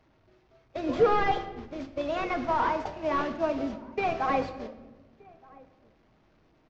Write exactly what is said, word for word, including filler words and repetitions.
Enjoy this banana bar ice cream. I'll enjoy this big ice cream.